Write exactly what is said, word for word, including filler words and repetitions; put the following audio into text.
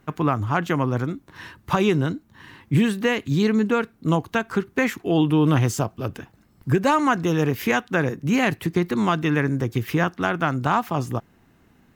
yapılan harcamaların payının yüzde yirmi dört virgül kırk beş olduğunu hesapladı. Gıda maddeleri fiyatları diğer tüketim maddelerindeki fiyatlardan daha fazla